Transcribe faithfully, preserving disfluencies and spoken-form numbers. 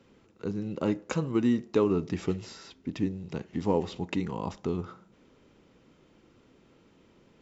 as in I can't really tell the difference between like before I was smoking or after